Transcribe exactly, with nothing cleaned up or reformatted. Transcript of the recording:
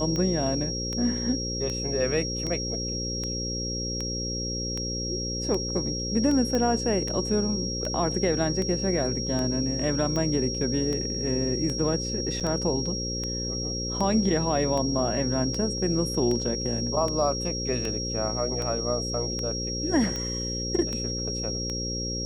Andın yani. Ya şimdi eve kim ekmek getirecek? Çok komik. Bir de mesela şey atıyorum artık evlenecek yaşa geldik yani hani evlenmen gerekiyor bir e, izdivaç şart oldu. Hı hı. Hangi hayvanla evleneceğiz ve nasıl olacak yani? Vallahi tek gecelik ya. Hangi hayvansam gider tek gecelik. Yaşır kaçarım.